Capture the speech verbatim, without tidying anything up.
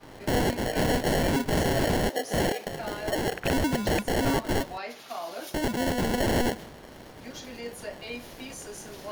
Usually it's eight pieces in one.